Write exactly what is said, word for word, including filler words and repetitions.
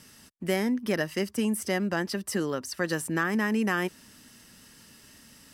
Then get a fifteen stem bunch of tulips for just nine ninety-nine.